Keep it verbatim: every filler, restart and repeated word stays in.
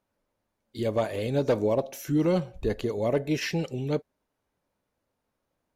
Er war einer der Wortführer der georgischen Unabhängigkeitsbewegung.